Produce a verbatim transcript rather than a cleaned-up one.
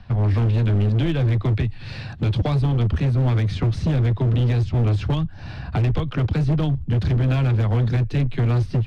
En janvier deux mille deux, il avait copé de trois ans de prison avec sursis avec obligation de soins. À l'époque, le président du tribunal avait regretté que l'institution